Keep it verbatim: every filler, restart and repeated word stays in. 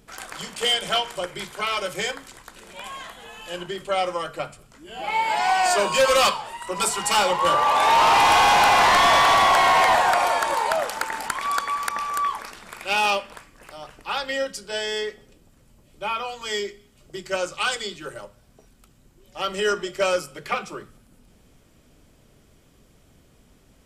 You can't help but be proud of him and to be proud of our country. So give it up for Mister Tyler Perry. Now, uh, I'm here today not only because I need your help. I'm here because the country